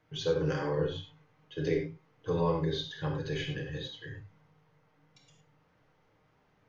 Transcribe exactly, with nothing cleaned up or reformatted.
for seven hours, to date the longest competition in history.